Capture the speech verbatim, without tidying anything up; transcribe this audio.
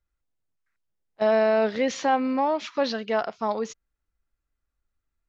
Euh, récemment, je crois que j'ai regardé, enfin aussi